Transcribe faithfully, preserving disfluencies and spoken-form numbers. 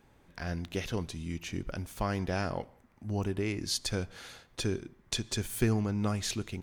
and get onto YouTube and find out what it is to to to, to film a nice looking